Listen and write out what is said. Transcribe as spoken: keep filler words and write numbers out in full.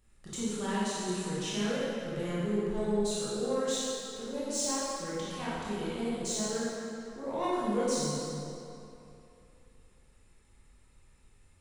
The two flags used for a chariot, the bamboo poles for oars, the red sack for a decapitated head, et cetera, were all convincing.